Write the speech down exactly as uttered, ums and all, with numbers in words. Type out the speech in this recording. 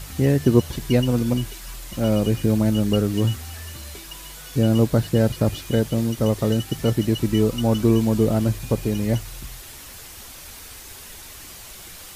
Ya cukup sekian teman-teman uh, review mainan baru gue. Jangan lupa share, subscribe teman-teman kalau kalian suka video-video modul-modul aneh seperti ini ya.